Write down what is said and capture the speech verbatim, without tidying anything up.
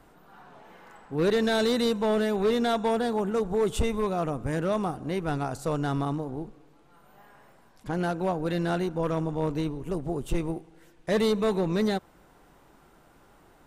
Vedana lady bone, Vedana bone, look for Chibu out of Peroma, Nebanga, Sona Mamu. Can I go out with an alley bottom about the look for Chibu? Eddie Bogo, Minya.